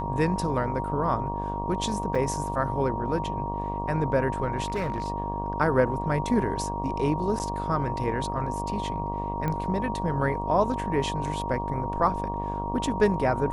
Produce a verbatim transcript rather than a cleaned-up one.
then to learn the Quran, which is the basis of our holy religion, and the better to understand it, I read with my tutors, the ablest commentators on its teaching, and committed to memory all the traditions respecting the Prophet, which have been gathered